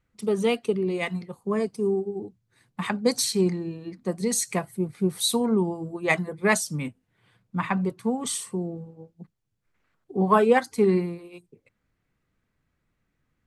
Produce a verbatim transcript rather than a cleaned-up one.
كنت بذاكر ل- يعني لاخواتي، وما حبيتش التدريس ك- في في فصول، ويعني الرسمي ما حبيتهوش و... وغيرت